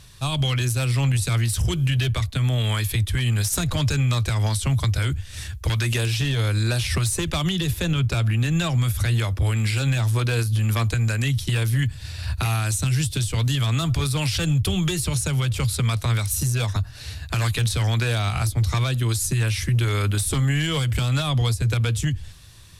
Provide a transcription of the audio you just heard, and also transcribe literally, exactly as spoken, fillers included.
Arbre, les agents du service route du département ont effectué une cinquantaine d'interventions quant à eux pour dégager la chaussée. Parmi les faits notables, une énorme frayeur pour une jeune hervaudaise d'une vingtaine d'années qui a vu à Saint-Just-sur-Dive un imposant chêne tomber sur sa voiture ce matin vers six heures alors qu'elle se rendait à, à son travail au C H U de, de Saumur. Et puis un arbre s'est abattu